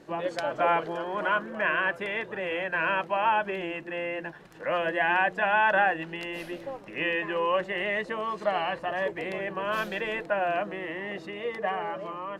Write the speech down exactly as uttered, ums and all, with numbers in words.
पूनम्याच्छेत्रेण पवित्रेण श्रोजा च रश्मिभि तेजोषे शुक्र सर्वे ममृतमेषि राम